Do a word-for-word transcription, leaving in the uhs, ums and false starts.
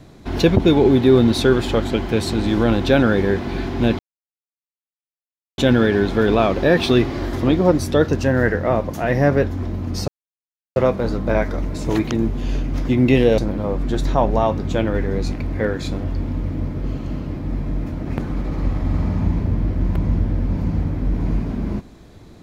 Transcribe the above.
Typically what we do in the service trucks like this is you run a generator, and that generator is very loud. Actually, let me go ahead and start the generator up. I have it set up as a backup, so we can you can get an estimate of just how loud the generator is in comparison.